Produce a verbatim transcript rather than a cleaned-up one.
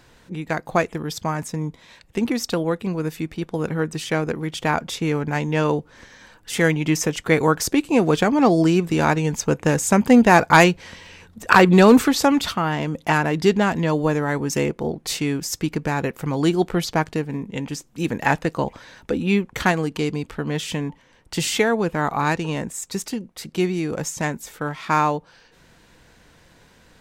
You got quite the response, and I think you're still working with a few people that heard the show that reached out to you, and I know, Sharon, you do such great work. Speaking of which, I want to leave the audience with this, something that I, I've known for some time, and I did not know whether I was able to speak about it from a legal perspective and, and just even ethical, but you kindly gave me permission to share with our audience, just to, to give you a sense for how